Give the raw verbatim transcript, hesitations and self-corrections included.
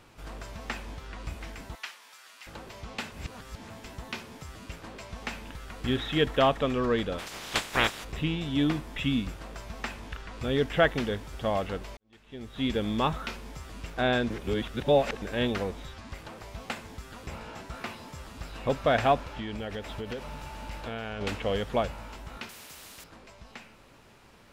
You see a dot on the radar. T U P. Now you're tracking the target. You can see the Mach and durch the button angles. Hope I helped you nuggets with it, and enjoy your flight.